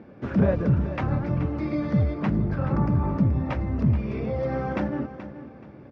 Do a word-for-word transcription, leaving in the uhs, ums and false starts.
Feather.